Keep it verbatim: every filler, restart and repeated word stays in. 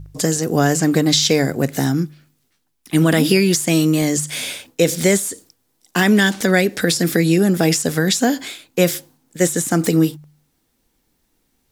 as it was, I'm going to share it with them. And what I hear you saying is, if this, I'm not the right person for you and vice versa, if this is something we